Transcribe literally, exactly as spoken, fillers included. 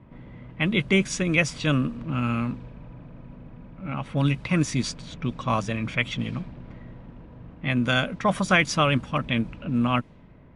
and it takes ingestion uh, of only ten cysts to cause an infection, you know. And the trophocytes are important, not